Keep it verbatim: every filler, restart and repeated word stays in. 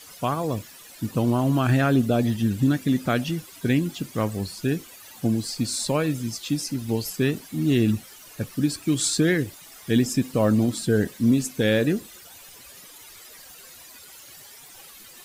fala, então há uma realidade divina que ele está de frente para você, como se só existisse você e ele. É por isso que o ser, ele se torna um ser mistério,